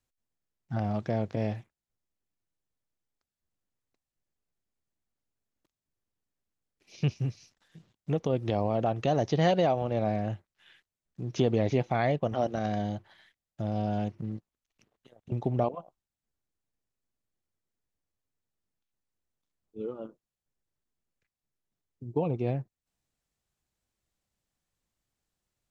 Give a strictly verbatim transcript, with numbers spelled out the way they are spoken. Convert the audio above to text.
À, ok ok. Nước tôi kiểu đoàn kết là chết hết đấy ông, nên là chia bè chia phái còn hơn là uh, team cung đấu á. Ừ, đúng rồi. Trung Quốc này kia.